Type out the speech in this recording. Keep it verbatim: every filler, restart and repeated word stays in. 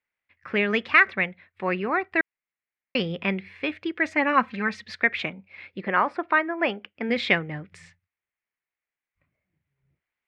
Clearly Catherine for your thirty and fifty percent off your subscription. You can also find the link in the show notes.